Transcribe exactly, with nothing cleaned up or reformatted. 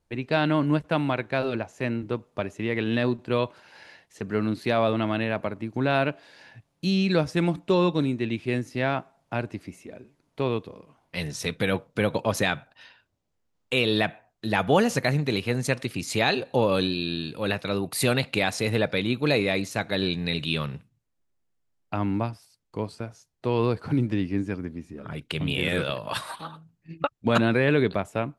americano no es tan marcado el acento, parecería que el neutro se pronunciaba de una manera particular, y lo hacemos todo con inteligencia artificial. Todo, todo. En sí, pero, pero, o sea, el, la, ¿la voz la sacás de inteligencia artificial o, el, o las traducciones que haces de la película y de ahí saca el, en el guión? Ambas cosas, todo es con inteligencia artificial. Ay, qué miedo. Bueno, en realidad lo que pasa